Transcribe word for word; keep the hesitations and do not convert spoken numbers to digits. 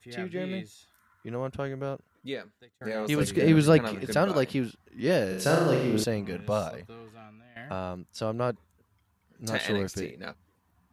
to you, Jeremy? These... You know what I'm talking about? Yeah. yeah he was. Like, he was like. It goodbye. sounded like he was. Yeah. It sounded like he was saying goodbye. Those on there. Um. So I'm not. Not to sure N X T, if it. No.